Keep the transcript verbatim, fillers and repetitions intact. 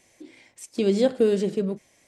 Ce qui veut dire que j'ai fait beaucoup.